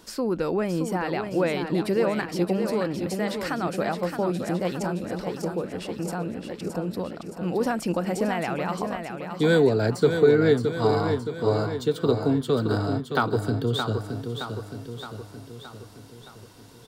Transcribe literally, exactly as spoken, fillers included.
速的问一下两位，你觉得有哪些工作你们现在是看到说 AlphaFold 已经在影响你们的投资或者是影响你们的这个工作呢？嗯，我想请国泰先来聊聊好了。因为我来自辉瑞啊，我接触的工作呢，大部分都是。